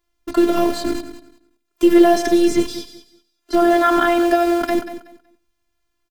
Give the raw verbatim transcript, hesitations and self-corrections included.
Dunkel draußen, die Villa ist riesig, Säulen am Eingang, ein